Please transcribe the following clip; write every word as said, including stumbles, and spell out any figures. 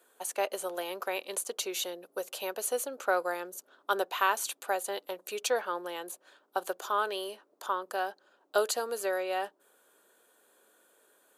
Nebraska is a land-grant institution with campuses and programs on the past, present, and future homelands of the Pawnee, Ponca, Otoe, Missouri,